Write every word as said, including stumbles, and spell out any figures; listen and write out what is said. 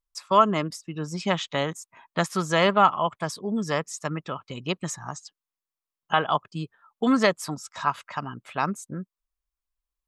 vornimmst, wie du sicherstellst, dass du selber auch das umsetzt, damit du auch die Ergebnisse hast. Weil auch die Umsetzungskraft kann man pflanzen.